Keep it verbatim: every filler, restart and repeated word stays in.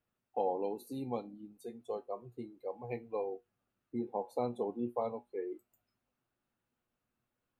何老師問現正在錦田錦興路，勸學生早啲返屋企